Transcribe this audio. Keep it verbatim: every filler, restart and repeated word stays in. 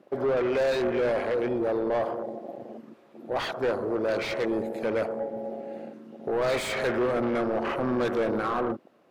أشهد أن لا إله إلا الله وحده لا شريك له وأشهد أن محمدًا عبده